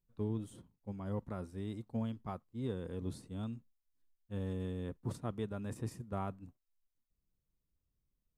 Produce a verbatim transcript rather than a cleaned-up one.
Todos, com o maior prazer e com empatia, eh, Luciano, eh, por saber da necessidade